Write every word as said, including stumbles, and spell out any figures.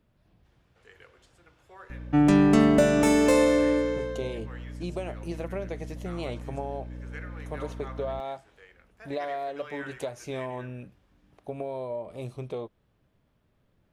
Okay. Y bueno, y otra pregunta que te tenía ahí como con respecto a la, la publicación como en junto